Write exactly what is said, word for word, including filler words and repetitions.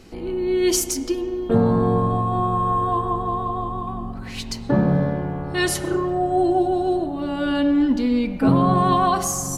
Ist die Nacht, es ruhen die Gassen,